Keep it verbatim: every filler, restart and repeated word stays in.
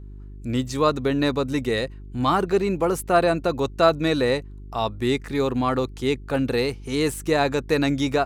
ನಿಜ್ವಾದ್ ಬೆಣ್ಣೆ ಬದ್ಲಿಗೆ ಮಾರ್ಗರೀನ್ ಬಳಸ್ತಾರೆ ಅಂತ ಗೊತ್ತಾದ್ಮೇಲೆ ಆ ಬೇಕ್ರಿಯೋರ್ ಮಾಡೋ ಕೇಕ್ ಕಂಡ್ರೆ ಹೇಸ್ಗೆ ಆಗತ್ತೆ ನಂಗೀಗ.